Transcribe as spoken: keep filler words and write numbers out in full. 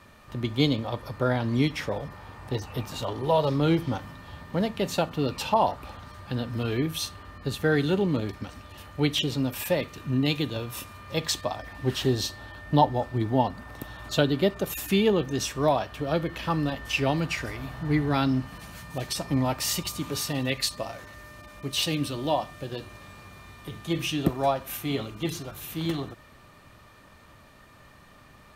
the beginning of around neutral, there's, it's a lot of movement. When it gets up to the top and it moves, there's very little movement, which is in effect negative expo, which is not what we want. So to get the feel of this right, to overcome that geometry, we run like something like sixty percent expo, which seems a lot, but it, it gives you the right feel. It gives it a feel of